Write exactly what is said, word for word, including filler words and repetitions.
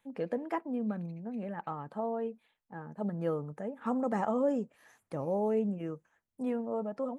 kiểu tính cách như mình, có nghĩa là ờ thôi, ờ, thôi mình nhường tí. Không đâu bà ơi, trời ơi, nhiều nhiều người mà tôi không